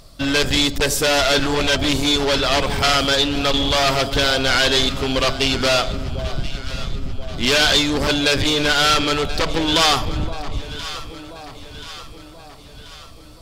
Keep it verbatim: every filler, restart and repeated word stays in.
الذي تساءلون به والأرحام إن الله كان عليكم رقيبا يا أيها الذين آمنوا اتقوا الله